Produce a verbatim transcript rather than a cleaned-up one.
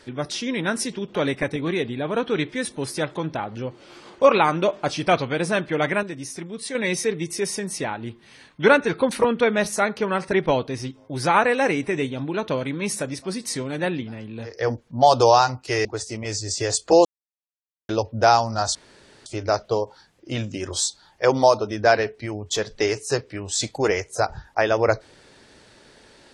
Il vaccino innanzitutto alle categorie di lavoratori più esposti al contagio. Orlando ha citato per esempio la grande distribuzione dei servizi essenziali. Durante il confronto è emersa anche un'altra ipotesi, usare la rete degli ambulatori messa a disposizione dall'I N A I L. È un modo anche in questi mesi si è esposto, il lockdown ha sfidato il virus. È un modo di dare più certezze, più sicurezza ai lavoratori.